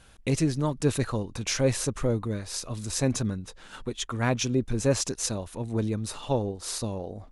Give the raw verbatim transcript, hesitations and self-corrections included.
It is not difficult to trace the progress of the sentiment which gradually possessed itself of William's whole soul.